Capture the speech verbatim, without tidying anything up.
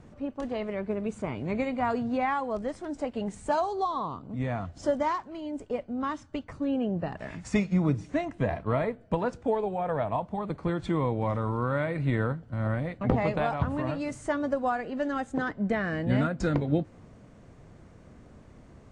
People, David, are going to be saying, they're going to go, yeah, well, this one's taking so long. Yeah. So that means it must be cleaning better. See, you would think that, right? But let's pour the water out. I'll pour the Clear two oh water right here. All right. Okay. We'll put that well, out I'm going to use some of the water, even though it's not done. You're not done, but we'll.